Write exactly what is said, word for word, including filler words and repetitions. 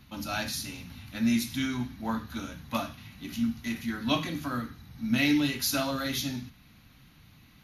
ones I've seen, and these do work good. But if you if you're looking for mainly acceleration,